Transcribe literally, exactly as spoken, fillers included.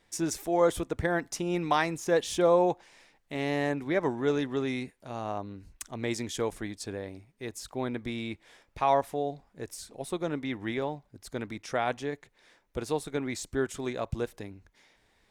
is for us with the Parent Teen Mindset Show, and we have a really, really um, amazing show for you today. It's going to be powerful. It's also going to be real. It's going to be tragic, but it's also going to be spiritually uplifting.